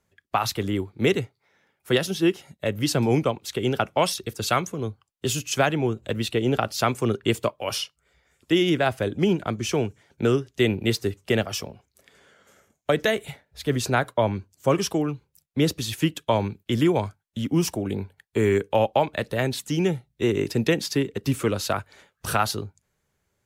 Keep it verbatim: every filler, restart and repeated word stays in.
bare skal leve med det. For jeg synes ikke, at vi som ungdom skal indrette os efter samfundet. Jeg synes tværtimod, at vi skal indrette samfundet efter os. Det er i hvert fald min ambition med den næste generation. Og i dag skal vi snakke om folkeskolen, mere specifikt om elever i udskolingen, øh, og om, at der er en stigende øh, tendens til, at de føler sig presset.